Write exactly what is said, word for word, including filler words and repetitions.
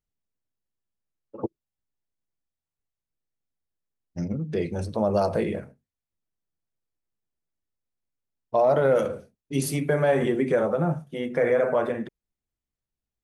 हम्म, देखने से तो मजा आता ही है। और इसी पे मैं ये भी कह रहा था ना कि करियर अपॉर्चुनिटी